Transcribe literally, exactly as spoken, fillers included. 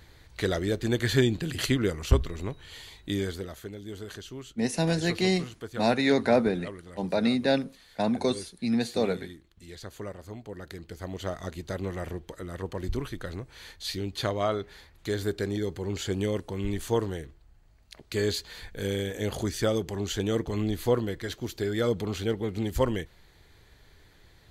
que la vida tiene que ser inteligible a los otros, ¿no? Y desde la fe en el Dios de Jesús... Mesamezeki, Mario Gabel, compañítan Camcos Investorevi. Y esa fue la razón por la que empezamos a, a quitarnos las ropa, las ropas litúrgicas, ¿no? Si un chaval que es detenido por un señor con uniforme, que es eh, enjuiciado por un señor con uniforme, que es custodiado por un señor con uniforme,